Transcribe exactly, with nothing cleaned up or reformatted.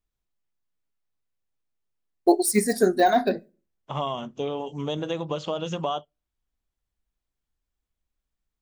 तो उसी से चलते हैं ना फिर। हाँ तो मैंने देखो बस वाले से बात